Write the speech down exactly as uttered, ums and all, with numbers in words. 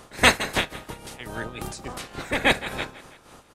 I really do.